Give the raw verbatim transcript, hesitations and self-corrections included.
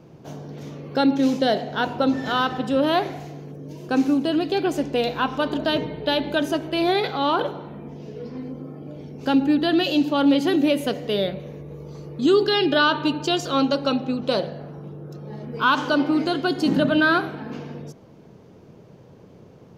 Computer, आप कम आप जो है कंप्यूटर में क्या कर सकते हैं, आप पत्र टाइप टाइप कर सकते हैं और कंप्यूटर में इंफॉर्मेशन भेज सकते हैं। You can draw pictures on the computer, आप कंप्यूटर पर चित्र बना